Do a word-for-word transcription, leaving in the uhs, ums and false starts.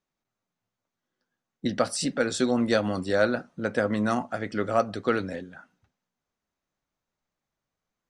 Il participe à la Seconde Guerre mondiale, la terminant avec le grade de colonel.